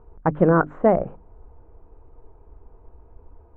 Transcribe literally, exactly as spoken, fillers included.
I cannot say.